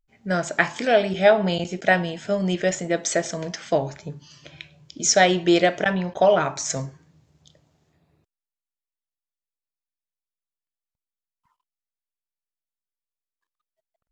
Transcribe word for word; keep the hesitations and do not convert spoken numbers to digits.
Nossa, aquilo ali realmente pra mim foi um nível assim de obsessão muito forte. Isso aí beira pra mim um colapso.